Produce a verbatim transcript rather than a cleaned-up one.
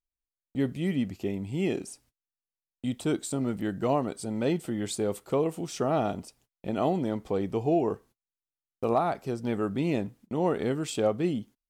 Your beauty became his. You took some of your garments and made for yourself colorful shrines, and on them played the whore. The like has never been, nor ever shall be,